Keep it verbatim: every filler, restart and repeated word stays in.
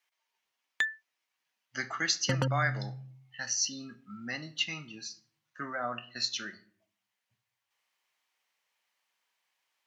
The Christian Bible has seen many changes throughout history.